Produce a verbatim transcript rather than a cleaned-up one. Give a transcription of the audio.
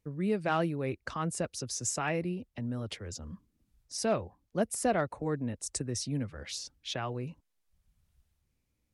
to reevaluate concepts of society and militarism. So, let's set our coordinates to this universe, shall we?